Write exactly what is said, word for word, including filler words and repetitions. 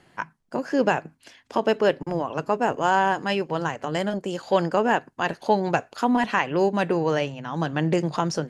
อะก็คือแบบพอไปเปิดหมวกแล้วก็แบบว่ามาอยู่บนไหล่ตอนเล่นดนตรีคนก็แบบมาคงแบบเข้ามาถ่ายรูปมาดูอะไรอย่างเงี้ยเนาะเหมือนมันดึงความสน